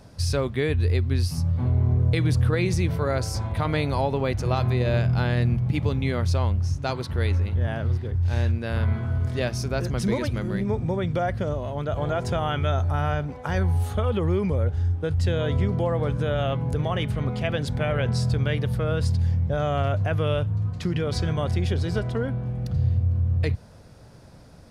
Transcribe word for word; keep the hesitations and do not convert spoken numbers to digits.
so good. It was it was crazy for us coming all the way to Latvia and people knew our songs. That was crazy. Yeah, it was good. And um, yeah, so that's my it's biggest moving, memory. Moving back uh, on that on that time, uh, um, I've heard a rumor that uh, you borrowed the the money from Kevin's parents to make the first uh, ever Two Door Cinema T-shirts. Is that true?